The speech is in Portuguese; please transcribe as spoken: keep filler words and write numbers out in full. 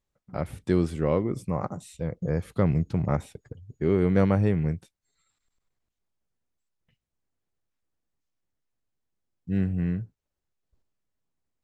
a ter os jogos, nossa, é, é- fica muito massa, cara. Eu, eu me amarrei muito. Uhum.